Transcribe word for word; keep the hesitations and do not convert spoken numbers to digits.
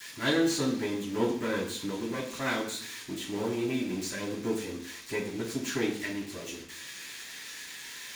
Man and sunbeams, and all the birds, and all the red clouds, which morning and evening sailed above him, gave the little tree any pleasure.